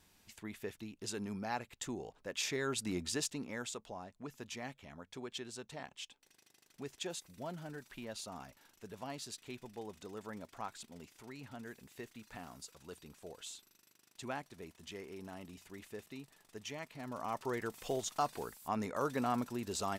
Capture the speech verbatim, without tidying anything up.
three fifty is a pneumatic tool that shares the existing air supply with the jackhammer to which it is attached. With just one hundred P S I, the device is capable of delivering approximately three hundred fifty pounds of lifting force. To activate the J A ninety three fifty, the jackhammer operator pulls upward on the ergonomically designed